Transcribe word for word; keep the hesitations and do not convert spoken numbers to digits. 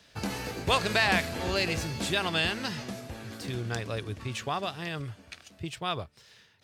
Welcome back, ladies and gentlemen, to Nightlight with Pete Schwaba. I am Pete Schwaba.